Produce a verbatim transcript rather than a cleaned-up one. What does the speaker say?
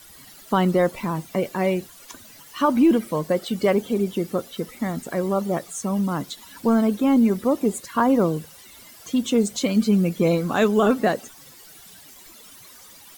find their path. I, I, how beautiful that you dedicated your book to your parents. I love that so much. Well, and again, your book is titled Teachers Changing the Game. I love that.